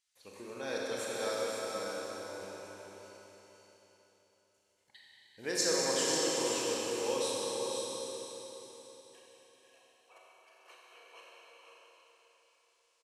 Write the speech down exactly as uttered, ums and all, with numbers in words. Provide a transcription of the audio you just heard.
Tranquillo, lei è trafficato. Invece a Roma Sud conosco il posto.